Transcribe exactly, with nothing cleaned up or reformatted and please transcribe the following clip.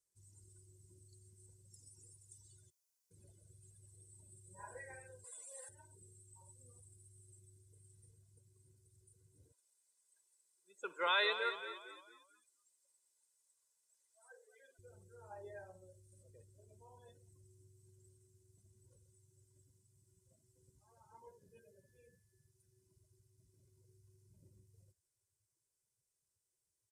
Need some dry in there?